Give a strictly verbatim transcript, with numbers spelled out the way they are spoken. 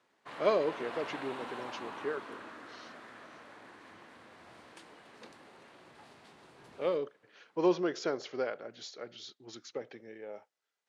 Oh, okay. I thought you were doing like an actual character. Oh, okay. Well, those make sense for that. I just I just was expecting a uh,